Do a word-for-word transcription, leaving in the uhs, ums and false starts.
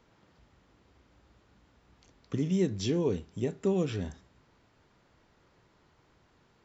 привет джой я тоже